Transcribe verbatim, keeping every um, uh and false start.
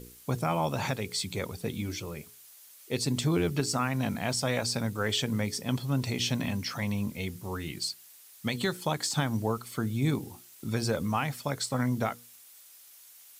without all the headaches you get with it usually. Its intuitive design and S I S integration makes implementation and training a breeze. Make your flex time work for you. Visit my flex learning dot com.